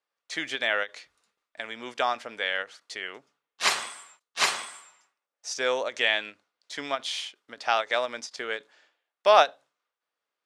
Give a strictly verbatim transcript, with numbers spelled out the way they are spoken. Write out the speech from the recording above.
too generic, and we moved on from there to still, again, too much metallic elements to it, but